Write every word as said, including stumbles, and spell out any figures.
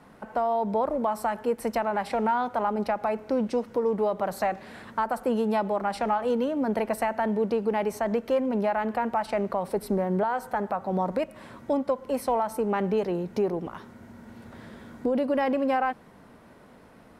atau bor rumah sakit secara nasional telah mencapai tujuh puluh dua persen. Atas tingginya bor nasional ini, Menteri Kesehatan Budi Gunadi Sadikin menyarankan pasien COVID sembilan belas tanpa komorbid untuk isolasi mandiri di rumah. Budi Gunadi menyarankan